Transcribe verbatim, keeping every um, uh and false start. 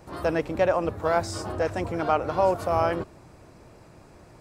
then they can get it on the press. They're thinking about it the whole time.